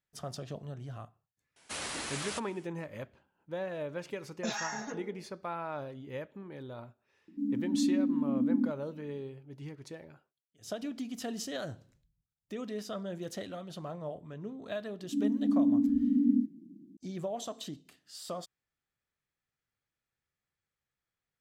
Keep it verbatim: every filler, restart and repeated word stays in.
transaktion, jeg lige har. Hvis vi kommer ind i den her app, hvad, hvad sker der så derfra? Ligger de så bare i appen, eller ja, hvem ser dem, og hvem gør hvad ved, ved de her kvitteringer? Ja, så er det jo digitaliseret. Det er jo det, som vi har talt om i så mange år, men nu er det jo det spændende kommer. I vores optik, så